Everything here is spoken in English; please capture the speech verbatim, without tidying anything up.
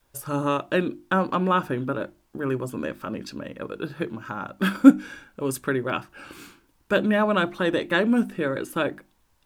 Haha. And um, I'm laughing, but it really wasn't that funny to me. It, it hurt my heart. It was pretty rough. But now when I play that game with her, it's like,